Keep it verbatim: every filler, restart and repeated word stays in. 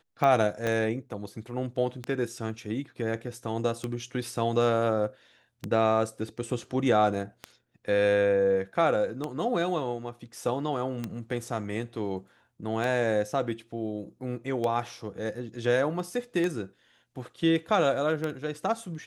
Cara, é, então, você entrou num ponto interessante aí, que é a questão da substituição da, das, das pessoas por I A, né? É, cara, não, não é uma, uma ficção, não é um, um pensamento, não é, sabe, tipo, um eu acho, é- é- já é uma certeza. Porque, cara, ela já, já está